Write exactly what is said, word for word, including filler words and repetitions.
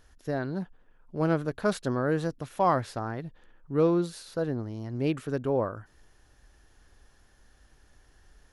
Then one of the customers at the far side rose suddenly and made for the door.